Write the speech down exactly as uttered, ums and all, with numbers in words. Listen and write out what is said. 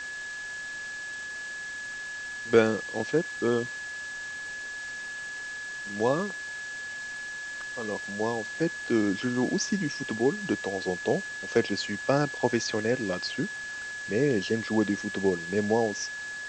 Ben, en fait, euh, moi, alors moi, en fait, euh, je joue aussi du football de temps en temps. En fait, je suis pas un professionnel là-dessus, mais j'aime jouer du football. Mais moi,